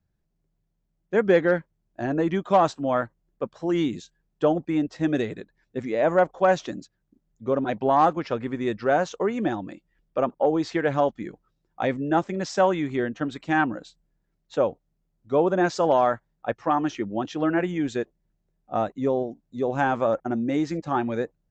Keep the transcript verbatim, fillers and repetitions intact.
They're bigger and they do cost more, but please don't be intimidated. If you ever have questions, go to my blog, which I'll give you the address, or email me. But I'm always here to help you. I have nothing to sell you here in terms of cameras. So go with an S L R. I promise you, once you learn how to use it, uh, you'll, you'll have a, an amazing time with it.